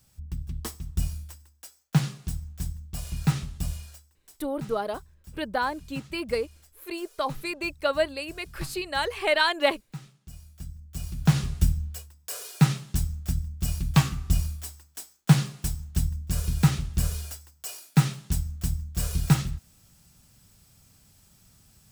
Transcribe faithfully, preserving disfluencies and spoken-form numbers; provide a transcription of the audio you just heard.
store ਦੁਆਰਾ ਪ੍ਰਦਾਨ ਕੀਤੇ ਗਏ ਫ੍ਰੀ ਤੋਹਫ਼ੇ ਦੇ ਕਵਰ ਲਈ ਮੈਂ ਖੁਸ਼ੀ ਨਾਲ ਹੈਰਾਨ ਰਹਿ